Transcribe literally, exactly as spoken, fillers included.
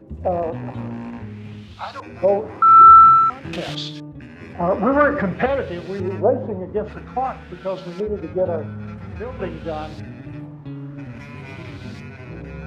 Uh, I don't know. Contest. Uh, we weren't competitive. We were racing against the clock because we needed to get our building done.